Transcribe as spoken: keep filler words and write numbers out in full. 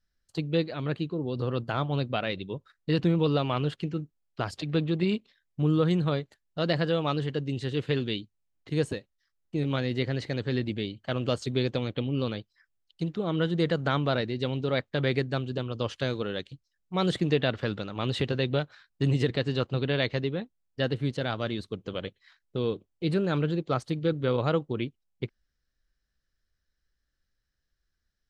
Plastic bag আমরা কি করব, ধরো দাম অনেক বাড়াই দিব। এই যে তুমি বললাম, মানুষ কিন্তু প্লাস্টিক ব্যাগ যদি মূল্যহীন হয়, তাহলে দেখা যাবে মানুষ এটা দিন শেষে ফেলবেই। ঠিক আছে, কি- মানে যেখানে সেখানে ফেলে দিবেই, কারণ প্লাস্টিক ব্যাগের তেমন একটা মূল্য নাই। কিন্তু আমরা যদি এটার দাম বাড়াই দিই, যেমন ধরো একটা ব্যাগের দাম যদি আমরা দশ টাকা করে রাখি, মানুষ কিন্তু এটা আর ফেলবে না। মানুষ এটা দেখবা যে নিজের কাছে যত্ন করে রেখে দিবে, যাতে ফিউচারে আবার ইউজ করতে পারে। তো এই জন্য আমরা যদি প্লাস্টিক ব্যাগ ব্যবহারও করি,